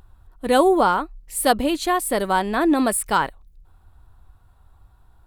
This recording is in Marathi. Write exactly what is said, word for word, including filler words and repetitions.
रउआ सभेच्या सर्वांना नमस्कार.